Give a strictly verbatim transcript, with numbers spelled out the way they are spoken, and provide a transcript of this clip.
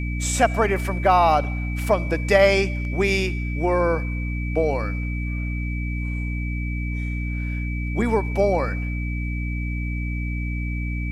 separated from God from the day we were born. We were born